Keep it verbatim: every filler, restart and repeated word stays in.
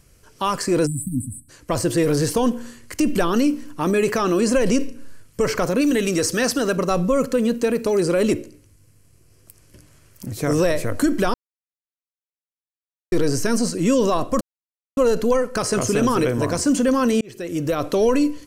Aksi i rezistencës. Pra sepse i reziston këtij plani amerikano-izraelit për shkatërimin e lindjes mesme dhe për ta bërë këtë një territor izraelit. Qartë, dhe qartë. Ky plan i rezistencës ju dha për të vërtetuar Kasem Sulemani. Dhe Kasem Sulemani ishte ideatori